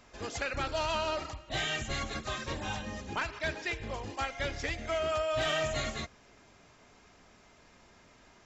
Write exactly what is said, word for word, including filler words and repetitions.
Conservador, ese es el concejal. Marca el cinco, marca el cinco.